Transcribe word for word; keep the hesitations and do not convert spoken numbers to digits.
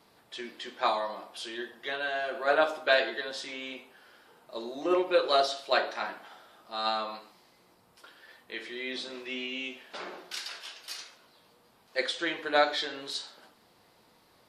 to, to power them up. So you're gonna, right off the bat, you're gonna see a little bit less flight time. Um, if you're using the Extreme Productions